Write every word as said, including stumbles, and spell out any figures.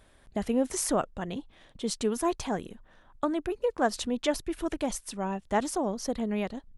Nothing of the sort, Bunny. Just do as I tell you. Only bring your gloves to me just before the guests arrive. That is all," said Henrietta.